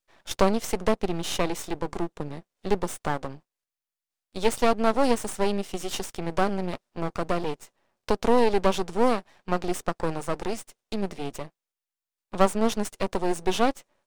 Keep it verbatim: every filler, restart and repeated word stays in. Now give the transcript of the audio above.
что они всегда перемещались либо группами, либо стадом. Если одного я со своими физическими данными мог одолеть, то трое или даже двое могли спокойно загрызть и медведя. Возможность этого избежать